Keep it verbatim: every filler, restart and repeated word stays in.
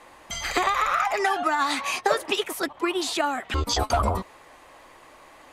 I don't know, brah. Those beaks look pretty sharp.